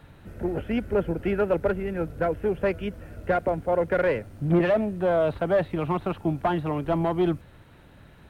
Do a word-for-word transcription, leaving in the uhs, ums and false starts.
possible sortida del president i del seu sèquit cap en fora al carrer. Mirarem de saber si els nostres companys de la unitat mòbil